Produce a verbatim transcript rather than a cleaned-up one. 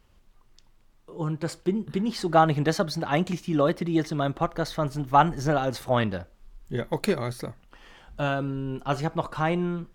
Und das bin, bin ich so gar nicht. Und deshalb sind eigentlich die Leute, die jetzt in meinem Podcast waren, sind, waren, sind als Freunde. Ja, okay, alles klar. Ähm, also ich habe noch keinen